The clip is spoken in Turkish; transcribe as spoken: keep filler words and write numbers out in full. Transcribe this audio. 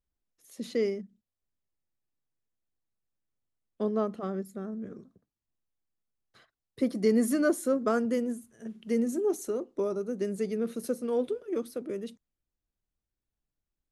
Şey, ondan taviz vermiyorlar. Peki denizi nasıl? Ben deniz denizi nasıl? Bu arada denize girme fırsatın oldu mu yoksa böyle